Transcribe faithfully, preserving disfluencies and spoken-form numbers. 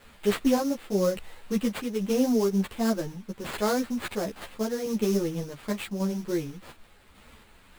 Just beyond the fort, we could see the game warden's cabin with the stars and stripes fluttering gaily in the fresh morning breeze.